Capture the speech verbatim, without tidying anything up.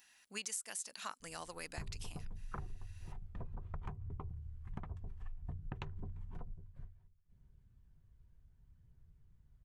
We discussed it hotly all the way back to camp.